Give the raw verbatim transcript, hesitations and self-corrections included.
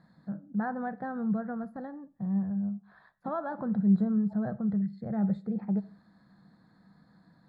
بعد ما ارجع من بره مثلا، آه، سواء بقى كنت في الجيم، سواء كنت في الشارع بشتري حاجات